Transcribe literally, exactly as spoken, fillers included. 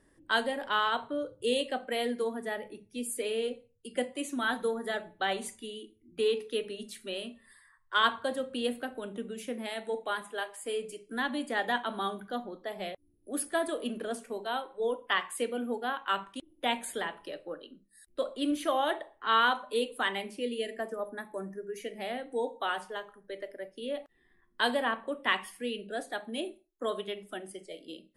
अगर आप एक अप्रैल दो हज़ार इक्कीस से इकतीस मार्च दो हज़ार बाईस की डेट के बीच में आपका जो पीएफ का कंट्रीब्यूशन है वो पांच लाख से जितना भी ज्यादा अमाउंट का होता है, उसका जो इंटरेस्ट होगा वो टैक्सेबल होगा आपकी टैक्स स्लैब के अकॉर्डिंग। तो इन शॉर्ट आप एक फाइनेंशियल ईयर का जो अपना कंट्रीब्यूशन है वो पांच लाख रुपए तक रखिए, अगर आपको टैक्स फ्री इंटरेस्ट अपने प्रोविडेंट फंड से चाहिए।